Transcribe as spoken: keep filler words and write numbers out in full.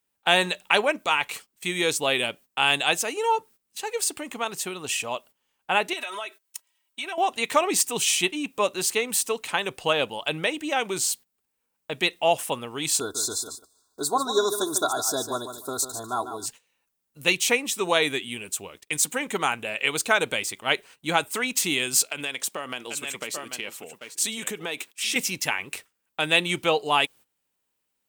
And I went back a few years later, and I'd say, you know what, should I give Supreme Commander two another shot? And I did, and I'm like, you know what, the economy's still shitty, but this game's still kind of playable. And maybe I was a bit off on the research system. There's one of the other things that I said when it first came out was, they changed the way that units worked. In Supreme Commander, it was kind of basic, right? You had three tiers, and then experimentals, and which then were basically tier four. Basically so you could make shitty tank, and then you built, like,